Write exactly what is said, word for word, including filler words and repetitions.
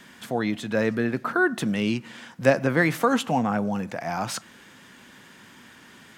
for you today, but it occurred to me that the very first one I wanted to ask